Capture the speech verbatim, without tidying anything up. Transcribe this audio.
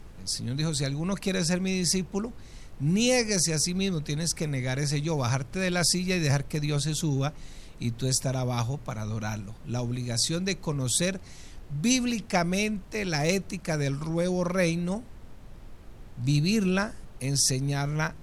El Señor dijo, si alguno quiere ser mi discípulo, niéguese a sí mismo, tienes que negar ese yo, bajarte de la silla y dejar que Dios se suba y tú estar abajo para adorarlo. La obligación de conocer bíblicamente la ética del nuevo reino, vivirla, enseñarla